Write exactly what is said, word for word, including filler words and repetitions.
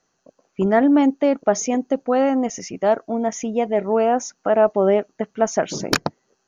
Finalmente el paciente puede necesitar una silla de ruedas para poder desplazarse.